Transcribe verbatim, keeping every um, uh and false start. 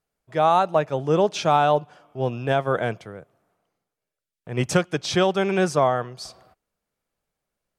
God, like a little child, will never enter it. And he took the children in his arms